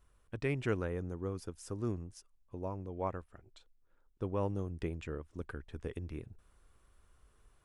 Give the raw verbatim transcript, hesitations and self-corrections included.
A danger lay in the rows of saloons along the waterfront, the well-known danger of liquor to the Indian.